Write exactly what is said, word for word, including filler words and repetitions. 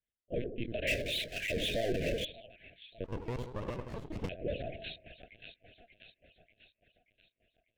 i parets sòlides que també es poden esbrinar pesats.